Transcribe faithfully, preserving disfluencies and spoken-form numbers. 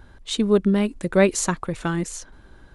She would make the great sacrifice.